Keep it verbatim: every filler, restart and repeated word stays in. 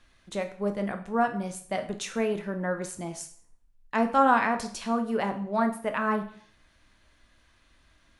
with an abruptness that betrayed her nervousness. I thought I ought to tell you at once that I...